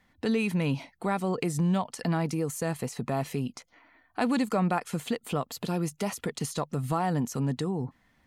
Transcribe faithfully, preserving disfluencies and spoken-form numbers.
Believe me, gravel is not an ideal surface for bare feet. I would have gone back for flip-flops, but I was desperate to stop the violence on the door.